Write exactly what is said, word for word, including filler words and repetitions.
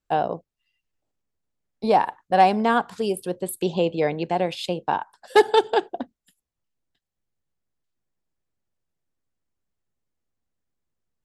Oh, yeah, that I am not pleased with this behavior and you better shape up.